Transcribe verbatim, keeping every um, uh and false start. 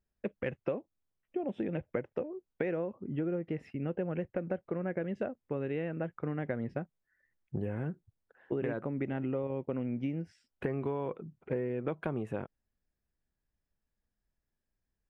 experto. Yo no soy un experto, pero yo creo que si no te molesta andar con una camisa, podrías andar con una camisa. Ya. Podrías Mira, combinarlo con un jeans. tengo eh, dos camisas.